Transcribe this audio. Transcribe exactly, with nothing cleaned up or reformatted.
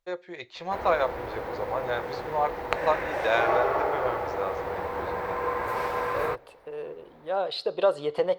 Yapıyor. E, kim hata yapmayacak o zaman? Yani biz bunu artık hata diye değerlendirmememiz lazım benim gözümde. Evet, eee, ya, işte, biraz yetenek